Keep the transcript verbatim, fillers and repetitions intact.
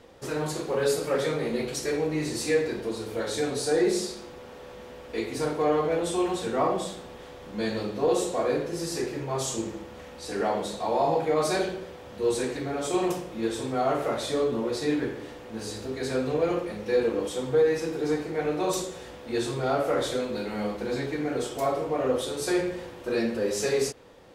Tenemos que poner esta fracción, en x tengo un diecisiete, entonces fracción seis, x al cuadrado menos uno, cerramos, menos dos, paréntesis, x más uno, cerramos. Abajo, ¿qué va a ser? dos x menos uno, y eso me va a dar fracción, no me sirve, necesito que sea un número entero. La opción B dice tres x menos dos, y eso me da fracción de nuevo, tres x menos cuatro para la opción C, treinta y seis.